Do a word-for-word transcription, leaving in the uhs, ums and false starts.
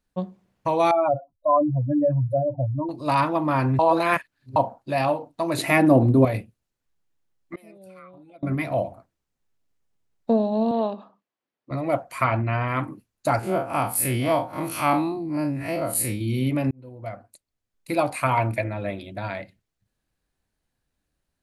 เพราะว่าตอนผมไปเรียนผมจำผมต้องล้างประมาณพอหน้าขอบแล้วต้องไปแช่นมด้วยไม่โองั้นขาวเลือดมันไม่ออกอะโอ้มันต้องแบบผ่านน้ำจากอ่ะสีออกอ้ำๆมันให้แบบสีมันดูแบบที่เราทานกันอะไรอย่างงี้ได้